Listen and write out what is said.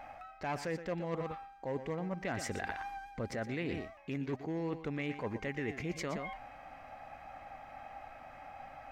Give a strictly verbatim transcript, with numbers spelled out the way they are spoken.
ତା ସହିତ ମୋର କୌତୁହଳ ମଧ୍ୟ ଆସିଲା। ପଚାରିଲି, ଇନ୍ଦୁକୁ ତୁମେ ଏଇ କବିତାଟି ଦେଖେଇଛ?